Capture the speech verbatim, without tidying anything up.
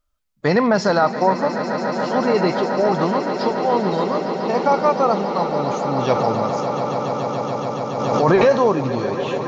Benim mesela korkum Suriye'deki ordunun çoğunluğunun P K K tarafından oluşturulacak olması. Oraya doğru gidiyor iş.